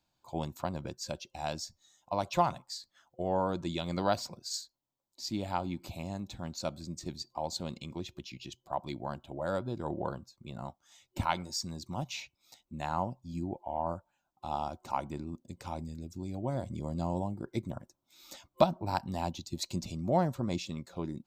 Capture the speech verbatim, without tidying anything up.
in front of it, such as electronics or The Young and the Restless. See how you can turn substantives also in English, but you just probably weren't aware of it or weren't, you know, cognizant as much. Now you are uh, cognitive, cognitively aware, and you are no longer ignorant. But Latin adjectives contain more information encoded